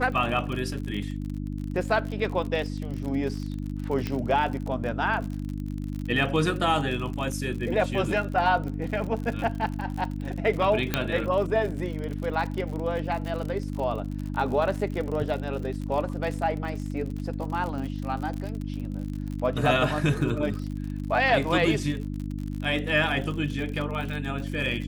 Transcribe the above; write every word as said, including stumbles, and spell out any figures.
Sabe... Pagar por isso é triste. Você sabe o que, que acontece se um juiz for julgado e condenado? Ele é aposentado, ele não pode ser demitido. Ele é aposentado. Ele é, aposentado. É. É, igual, é igual o Zezinho, ele foi lá e quebrou a janela da escola. Agora você quebrou a janela da escola, você vai sair mais cedo pra você tomar lanche lá na cantina. Pode ir lá é. tomar seu lanche. É, aí não é isso? Dia, aí, é, aí todo dia quebra uma janela diferente.